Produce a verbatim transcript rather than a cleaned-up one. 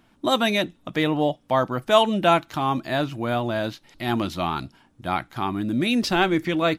Loving it. Available Barbara Feldon dot com as well as Amazon dot com. In the meantime, if you like